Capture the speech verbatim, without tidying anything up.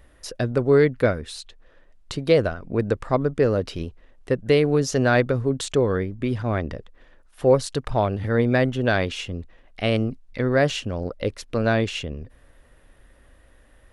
of the word ghost, together with the probability that there was a neighbourhood story behind it, forced upon her imagination an irrational explanation.